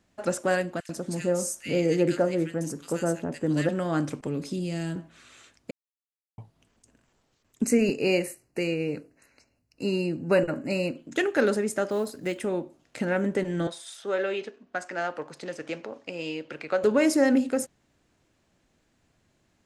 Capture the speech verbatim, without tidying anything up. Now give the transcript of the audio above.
tras cuadra encuentras museos eh, dedicados a diferentes cosas, arte moderno, antropología. Sí, este, y bueno, eh, yo nunca los he visto a todos, de hecho, generalmente no suelo ir más que nada por cuestiones de tiempo, eh, porque cuando voy a Ciudad de México